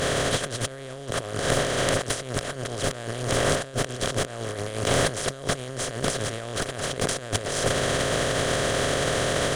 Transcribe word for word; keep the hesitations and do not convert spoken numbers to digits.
It's a very old one. I could see candles burning, heard the little bell ringing, and smelt the incense of the old Catholic service.